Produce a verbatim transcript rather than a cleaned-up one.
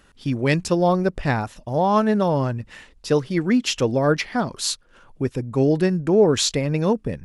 He went along the path on and on till he reached a large house with a golden door standing open.